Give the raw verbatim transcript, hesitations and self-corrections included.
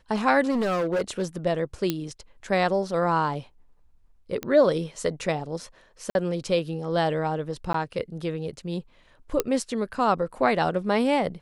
I hardly know which was the better pleased, Traddles or I. It really, said Traddles, suddenly taking a letter out of his pocket and giving it to me, put Mister Micawber quite out of my head.